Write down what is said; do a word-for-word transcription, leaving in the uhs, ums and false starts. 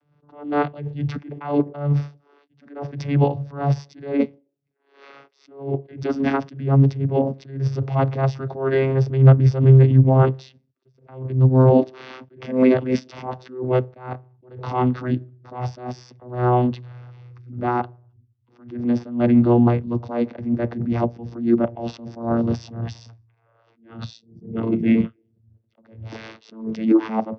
on that, like you took it out of, you took it off the table for us today. So it doesn't have to be on the table. Today this is a podcast recording. This may not be something that you want out in the world. But can we at least talk through what that, what a concrete process around that forgiveness and letting go might look like? I think that could be helpful for you, but also for our listeners. Yes, that would be. Okay. So do you have a